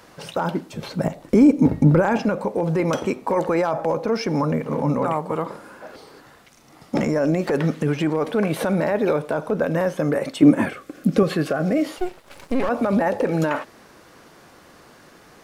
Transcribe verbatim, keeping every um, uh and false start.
Stavit ću sve. I brašna, ovdje ima koliko ja potrošim, onoliko. Dobro. Jer nikad u životu nisam merila, tako da ne znam reći meru. To se zamesi i odmah metem na